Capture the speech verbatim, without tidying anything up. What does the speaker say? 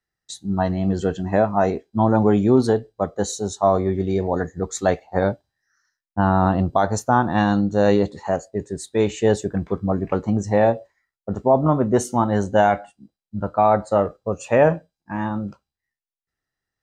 My name is written here. I no longer use it, but this is how usually a wallet looks like here uh, in Pakistan, and uh, it has it is spacious. You can put multiple things here, but the problem with this one is that the cards are put here, and